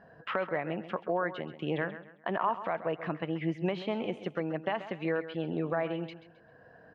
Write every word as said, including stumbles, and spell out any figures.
programming for Origin Theater, an off-Broadway company whose mission is to bring the best of European new writing to